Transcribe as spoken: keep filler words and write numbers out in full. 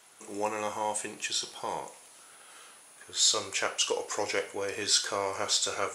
one and a half inches apart, because some chap's got a project where his car has to have